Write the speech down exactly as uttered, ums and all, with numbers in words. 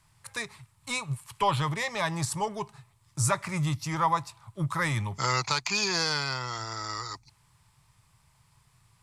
и в то же время они смогут закредитировать Украину. Такие